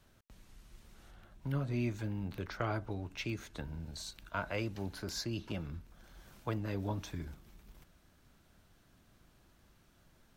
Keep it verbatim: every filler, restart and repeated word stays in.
Not even the tribal chieftains are able to see him when they want to.